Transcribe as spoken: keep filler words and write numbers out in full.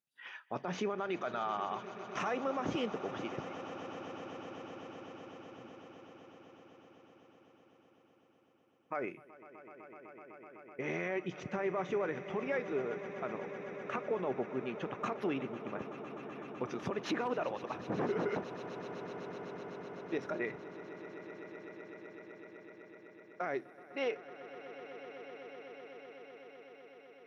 私は何かな、タイムマシーンとか欲しいです。はい。えー、行きたい場所はですね、とりあえず、あの、過去の僕にちょっと喝を入れに行きます。もうちょっとそれ違うだろうとか。ですかね。はい。で、